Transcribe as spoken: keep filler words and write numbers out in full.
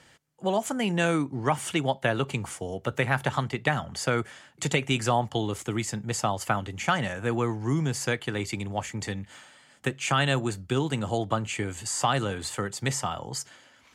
Well, often they know roughly what they're looking for, but they have to hunt it down. So to take the example of the recent missiles found in China, there were rumors circulating in Washington that China was building a whole bunch of silos for its missiles.